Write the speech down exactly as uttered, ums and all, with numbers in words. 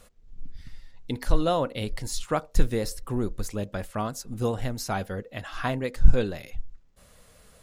In Cologne, a constructivist group was led by Franz Wilhelm Sievert and Heinrich Höhle.